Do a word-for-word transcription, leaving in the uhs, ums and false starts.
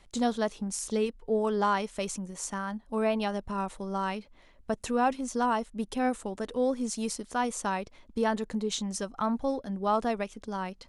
Do not let him sleep or lie facing the sun or any other powerful light, but throughout his life be careful that all his use of thy sight be under conditions of ample and well-directed light.